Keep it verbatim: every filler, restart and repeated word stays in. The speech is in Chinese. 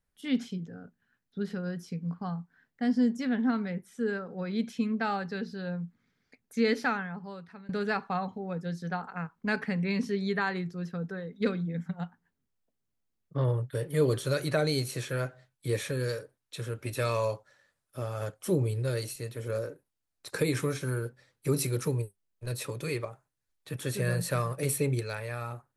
具体的足球的情况，但是基本上每次我一听到就是街上，然后他们都在欢呼，我就知道啊，那肯定是意大利足球队又赢了。嗯，对，因为我知道意大利其实也是就是比较呃著名的一些，就是可以说是有几个著名的球队吧。就之是的，是前像 的，A C 米兰呀，